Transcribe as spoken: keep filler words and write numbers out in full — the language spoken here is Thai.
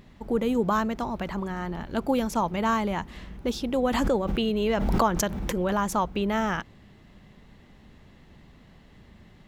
กูได้อยู่บ้านไม่ต้องออกไปทำงานอะแล้วกูยังสอบไม่ได้เลยอะเลยคิดดูว่าถ้าเกิดว่าปีนี้แบบก่อนจะถึงเวลาสอบปีหน้า